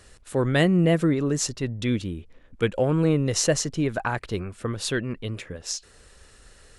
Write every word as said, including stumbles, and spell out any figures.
For men never elicited duty, but only a necessity of acting from a certain interest.